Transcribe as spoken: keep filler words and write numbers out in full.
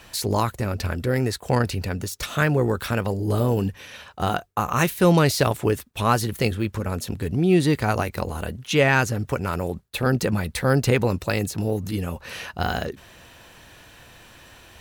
this lockdown time, during this quarantine time, this time where we're kind of alone, uh, I fill myself with positive things. We put on some good music. I like a lot of jazz. I'm putting on old turn my turntable and playing some old, you know, uh,